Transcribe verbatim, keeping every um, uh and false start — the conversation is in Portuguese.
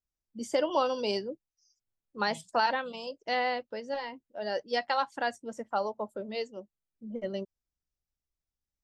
de ser humano mesmo. Mas claramente, é, pois é. Olha, e aquela frase que você falou, qual foi mesmo? Relembro.